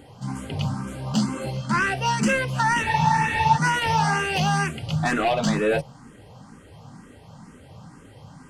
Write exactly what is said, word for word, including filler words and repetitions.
And automated